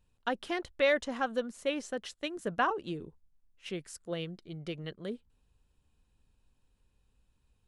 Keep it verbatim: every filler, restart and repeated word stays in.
"I can't bear to have them say such things about you," she exclaimed indignantly.